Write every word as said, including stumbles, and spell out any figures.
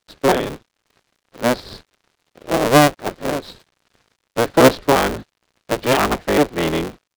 explained. This work is the first one, The Geometry of Meaning,